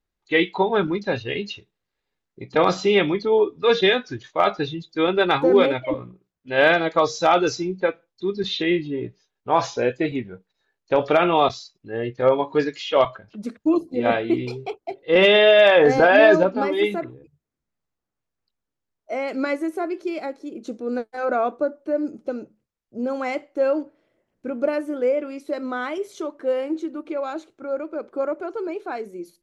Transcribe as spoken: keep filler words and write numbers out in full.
Porque aí, como é muita gente, então, assim, é muito nojento, de fato. A gente, tu anda na rua, Também na, cal- né, na calçada, assim, tá tudo cheio de. Nossa, é terrível. Então, para nós, né? Então, é uma coisa que choca. de cuspe, E né? aí. É, É, exa- é, não, mas você exatamente. sabe, é, mas você sabe que aqui, tipo, na Europa tam, tam- não é tão. Para o brasileiro, isso é mais chocante do que eu acho que para o europeu, porque o europeu também faz isso.